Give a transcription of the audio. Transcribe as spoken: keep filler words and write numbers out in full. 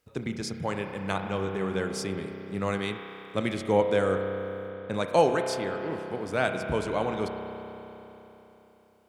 let them be disappointed and not know that they were there to see me. You know what I mean? Let me just go up there and like, oh, Rick's here. Ooh, what was that? As opposed to, I want to go